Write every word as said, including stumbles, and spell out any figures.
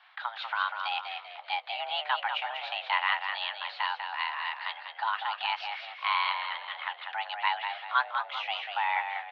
comes from the, the, the unique opportunity that Anthony and myself uh, kind of got, I guess, um, and how to bring about on Monk Street, where